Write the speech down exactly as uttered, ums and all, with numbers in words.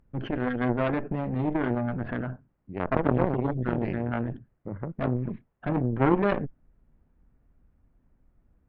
Peki rezalet ne, neyi böyle yani mesela? Ya tabii tabii. Yani. Yani hani böyle